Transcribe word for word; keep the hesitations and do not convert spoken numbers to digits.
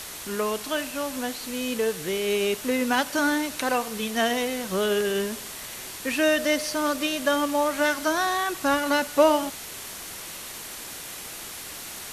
L'autre jour, je me suis levé plus matin qu'à l'ordinaire. Je descendis dans mon jardin par la porte